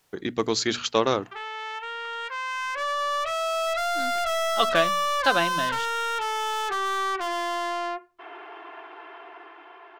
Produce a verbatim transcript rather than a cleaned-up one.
E para conseguires restaurar. Hum, ok, está bem, mas...